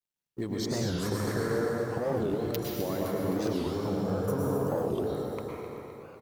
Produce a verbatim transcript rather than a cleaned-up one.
It was named for Carol Hawley, wife of Elizabeth Homer Hawley.